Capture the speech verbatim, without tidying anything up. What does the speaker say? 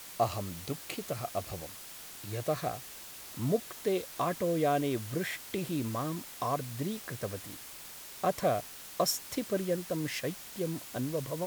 अहं दुःखितः अभवं यतः मुक्ते आटोयाने वृष्टिः माम् आर्द्रीकृतवती, अथ अस्थिपर्यन्तं शैत्यम् अन्वभवम्।